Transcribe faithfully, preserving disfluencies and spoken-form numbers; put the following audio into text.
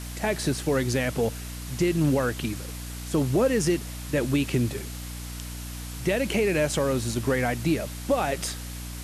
Texas, for example, didn't work either. So what is it that we can do? Dedicated S R Os is a great idea, but